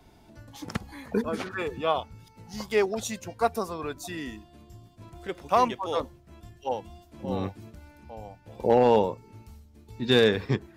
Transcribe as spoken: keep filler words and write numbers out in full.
아 근데 야 이게 옷이 족 같아서 그렇지. 그래 다음 예뻐. 어, 어, 음. 어, 어. 이제